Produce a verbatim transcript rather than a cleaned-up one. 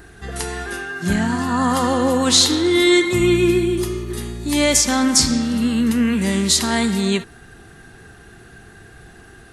要是你也像情人善意